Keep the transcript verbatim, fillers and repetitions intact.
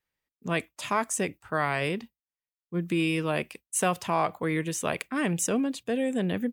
Like toxic pride would be like self-talk where you're just like, I'm so much better than everybody